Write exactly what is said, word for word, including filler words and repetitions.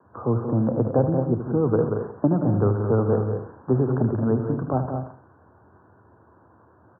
hosting a W C F service in a Windows service. This is continuation to part.